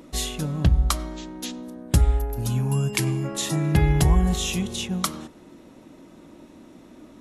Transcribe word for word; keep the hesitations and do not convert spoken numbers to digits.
秀，你我都沉默了许久。